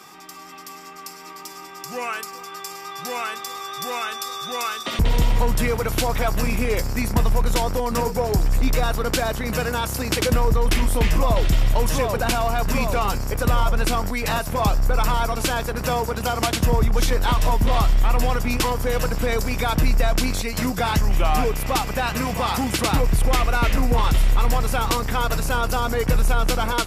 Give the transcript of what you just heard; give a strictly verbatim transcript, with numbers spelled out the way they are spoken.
Run, run, run, run. Oh dear, where the fuck have we here? These motherfuckers all throwing no rolls. You guys with a bad dream better not sleep. They can know those do some blow. Oh shit, what the hell have we done? It's alive and it's hungry as fuck. Better hide all the snacks at the door when it's out of my control. You a shit out of luck. I don't wanna be unfair, but the pair we got beat that weak shit you got. Good spot with that new box. Who's right? Good squad without nuance. I don't wanna sound unkind, but the sounds I make are the sounds of the hounds.